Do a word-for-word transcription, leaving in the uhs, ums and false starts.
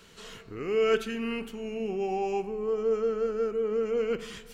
et in tuo vere